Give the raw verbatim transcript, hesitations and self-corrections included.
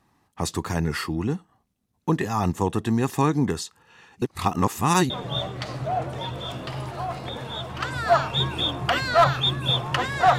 »Hast du keine Schule?« Und er antwortete mir Folgendes: